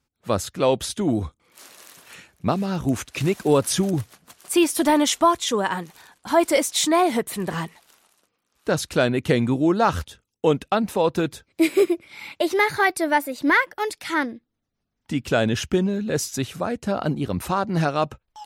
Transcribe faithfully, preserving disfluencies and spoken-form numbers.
Was glaubst du? Mama ruft Knickohr zu. Ziehst du deine Sportschuhe an? Heute ist Schnellhüpfen dran. Das kleine Känguru lacht und antwortet: Ich mache heute, was ich mag und kann. Die kleine Spinne lässt sich weiter an ihrem Faden herab